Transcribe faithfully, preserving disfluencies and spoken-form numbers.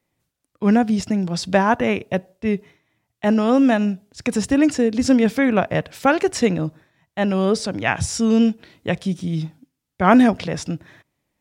undervisning, vores hverdag, at det er noget, man skal tage stilling til, ligesom jeg føler, at Folketinget er noget, som jeg siden jeg gik i børnehaveklassen